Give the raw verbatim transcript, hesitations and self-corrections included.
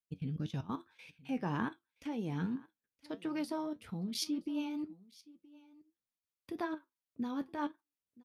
되는 거죠. 해가 太阳 서쪽에서 종시비엔 뜨다, 나왔다.